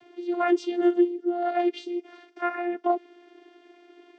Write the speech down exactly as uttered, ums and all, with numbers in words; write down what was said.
一万七的一个 I P 太棒。